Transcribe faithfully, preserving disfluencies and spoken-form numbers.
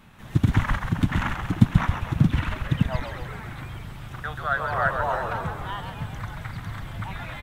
Hillside Park.